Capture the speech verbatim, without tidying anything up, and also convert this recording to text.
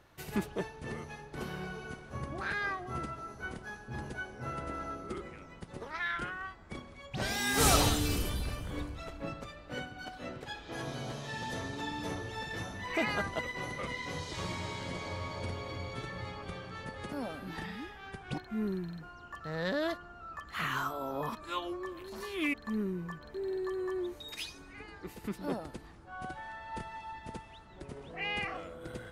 Hmm. Huh? How? Hmm. Hmm.